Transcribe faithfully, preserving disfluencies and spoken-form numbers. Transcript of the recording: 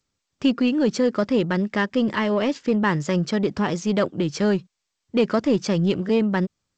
thì quý người chơi có thể bắn cá kinh iOS phiên bản dành cho điện thoại di động để chơi. Để có thể trải nghiệm game bắn